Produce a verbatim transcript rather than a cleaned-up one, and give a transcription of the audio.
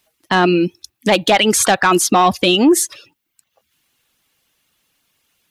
um, like getting stuck on small things.